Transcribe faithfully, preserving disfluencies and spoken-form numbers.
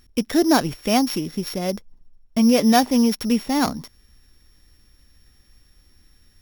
"It could not be fancies," he said, "and yet nothing is to be found."